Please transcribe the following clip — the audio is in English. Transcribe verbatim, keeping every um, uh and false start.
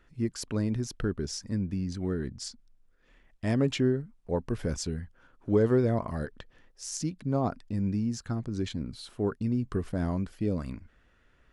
He explained his purpose in these words: Amateur or professor, whoever thou art, seek not in these compositions for any profound feeling.